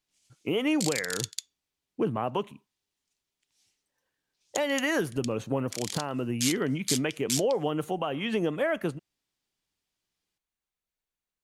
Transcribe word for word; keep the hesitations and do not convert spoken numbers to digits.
anywhere with MyBookie. And it is the most wonderful time of the year, and you can make it more wonderful by using America's